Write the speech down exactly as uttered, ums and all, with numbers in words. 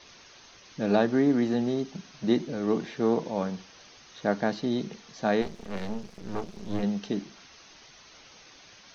the library recently did a roadshow on Sarkasi Said and Look Yan Kit